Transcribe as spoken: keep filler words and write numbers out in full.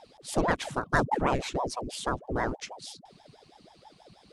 So much for operations and self-roaches.